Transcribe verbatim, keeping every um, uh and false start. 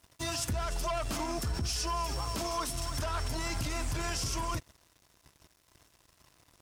Ништяк вокруг, шум, пусть так не кипишуй.